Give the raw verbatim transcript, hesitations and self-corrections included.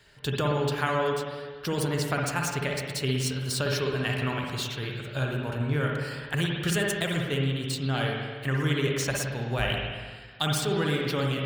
To Donald, Harold draws on his fantastic expertise of the social and economic history of early modern Europe, and he presents everything you need to know in a really accessible way. I'm still really enjoying it